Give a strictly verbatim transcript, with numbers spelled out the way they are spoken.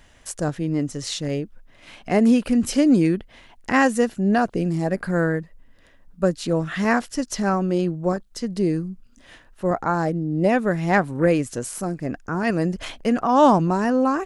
stuffing into shape, and he continued as if nothing had occurred. "But you'll have to tell me what to do, for I never have raised a sunken island in all my life."